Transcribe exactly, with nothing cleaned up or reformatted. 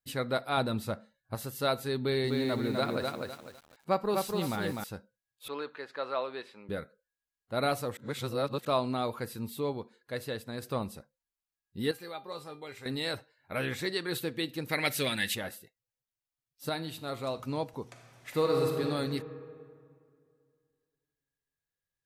Ричарда Адамса ассоциации бы не наблюдалось. Вопрос, Вопрос снимается. снимается. С улыбкой сказал Вессенберг. Тарасов вышестоял на ухо Сенцову, косясь на эстонца. «Если вопросов больше нет, разрешите приступить к информационной части». Санич нажал кнопку, шторы за спиной у них